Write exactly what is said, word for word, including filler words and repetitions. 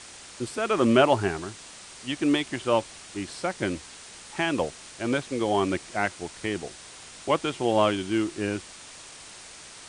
Instead of the metal hammer, you can make yourself a second handle, and this can go on the actual cable. What this will allow you to do is